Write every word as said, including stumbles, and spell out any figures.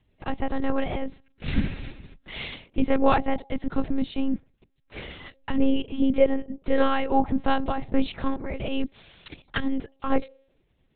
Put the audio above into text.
I said, I know what it is. He said, what? I said, it's a coffee machine. And he, he didn't deny or confirm, but I suppose you can't really. And I